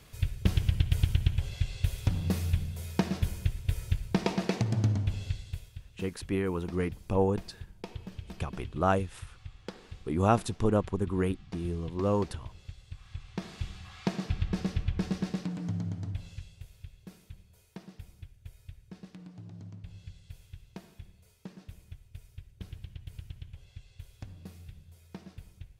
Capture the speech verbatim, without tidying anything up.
Shakespeare was a great poet. He copied life, but you have to put up with a great deal of low tone.